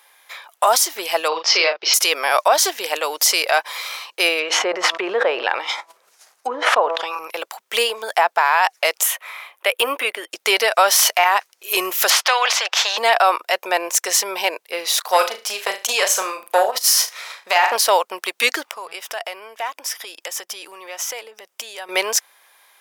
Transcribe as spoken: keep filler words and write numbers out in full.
også vil have lov til at bestemme, og også vil have lov til at øh, sætte spillereglerne. Udfordringen eller problemet er bare, at der indbygget i dette også er en forståelse i Kina om, at man skal simpelthen øh, skrotte de værdier, som vores verdensorden blev bygget på efter anden verdenskrig. Altså de universelle værdier, mennesker.